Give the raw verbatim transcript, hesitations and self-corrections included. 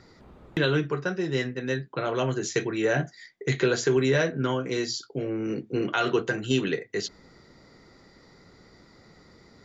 Mira, lo importante de entender cuando hablamos de seguridad es que la seguridad no es un, un algo tangible, es